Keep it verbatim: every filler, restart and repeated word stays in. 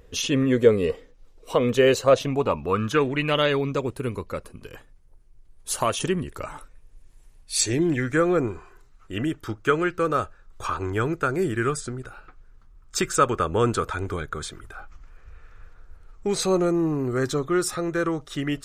심유경이 황제의 사신보다 먼저 우리나라에 온다고 들은 것 같은데 사실입니까? 심유경은 이미 북경을 떠나 광영 땅에 이르렀습니다. 직사보다 먼저 당도할 것입니다. 우선은 외적을 상대로 기미